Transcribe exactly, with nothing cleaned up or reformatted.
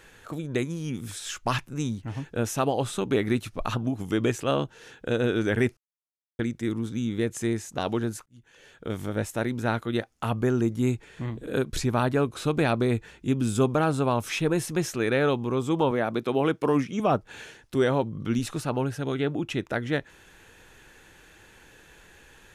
takový není špatný uh-huh. sama o sobě, když Pán Bůh vymyslel uh, ryt, ty různé věci s náboženský ve starém zákoně, aby lidi hmm. přiváděl k sobě, aby jim zobrazoval všemi smysly, nejenom rozumově, aby to mohli prožívat, tu jeho blízkost a mohli se o něm učit. Takže